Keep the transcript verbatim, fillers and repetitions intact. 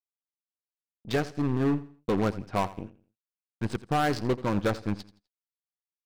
Justin knew, but wasn't talking. The surprised look on Justin's